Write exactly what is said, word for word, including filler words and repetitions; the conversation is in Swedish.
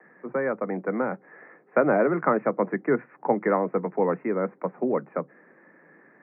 Så säger jag att han inte är med. Sen är det väl kanske att man tycker konkurrensen på forwardsidan är så pass hård så att